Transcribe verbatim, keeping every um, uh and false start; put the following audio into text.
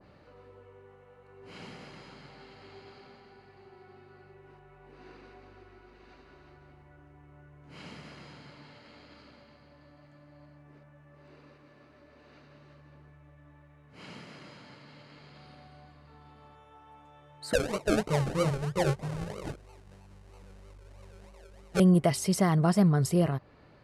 Hengitä sisään vasemman sieran.